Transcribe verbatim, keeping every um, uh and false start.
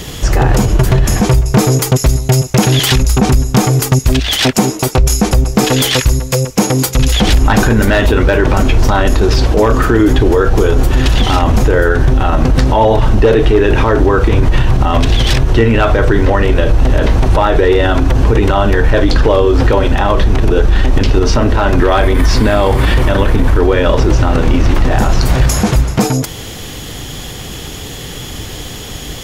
Sky. I couldn't imagine a better bunch of scientists or crew to work with. Um, they're um, all dedicated, hardworking, um, getting up every morning at, at five A M, putting on your heavy clothes, going out into the into the sometime driving snow and looking for whales is not an easy task.